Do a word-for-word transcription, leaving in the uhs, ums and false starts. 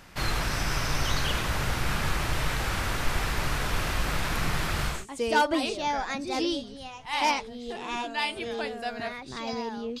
W and G X ninety point seven F M.